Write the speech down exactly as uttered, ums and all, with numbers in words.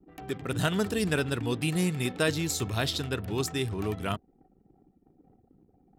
ਤੇ ਪ੍ਰਧਾਨ ਮੰਤਰੀ ਨਰਿੰਦਰ ਮੋਦੀ ਨੇ ਨੇਤਾਜੀ ਸੁਭਾਸ਼ ਚੰਦਰ ਬੋਸ ਦੇ ਹੋਲੋਗ੍ਰਾਮ